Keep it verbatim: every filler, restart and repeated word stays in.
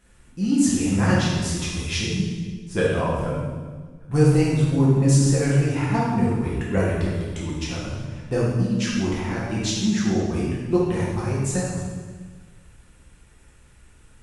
"Easily imagine a situation," said Arthur, "where things would necessarily have no weight relative to each other, though each would have its usual weight looked at by itself.